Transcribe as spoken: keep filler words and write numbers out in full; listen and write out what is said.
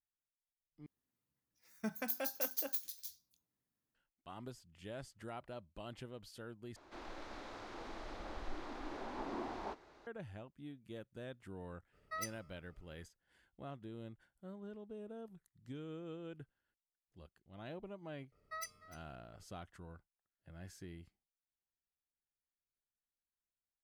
Bombas just dropped a bunch of absurdly to help you get that drawer in a better place while doing a little bit of good. Look, when I open up my uh, sock drawer and I see